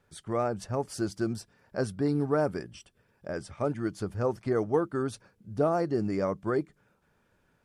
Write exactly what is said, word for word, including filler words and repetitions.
describes health systems as being ravaged, as hundreds of healthcare workers died in the outbreak.